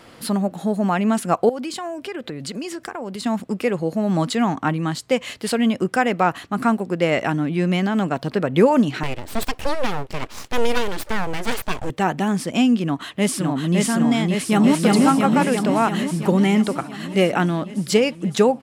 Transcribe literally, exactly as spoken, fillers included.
その方法もありますが、オーディションを受けるという自らオーディションを受ける方法ももちろんありまして、でそれに受かれば、まあ、韓国であの有名なのが例えば寮に入る、そして訓練を受ける、で未来のスターを目指して歌、ダンス、演技のレッスンをに、さんねん、いやもっと時間かかる人はごねんとかで、あの J 上